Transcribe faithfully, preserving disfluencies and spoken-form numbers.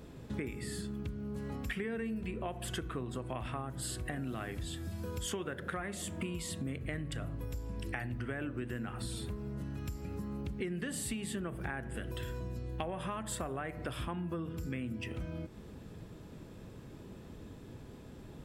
pace, clearing the obstacles of our hearts and lives so that Christ's peace may enter and dwell within us. In this season of Advent, our hearts are like the humble manger.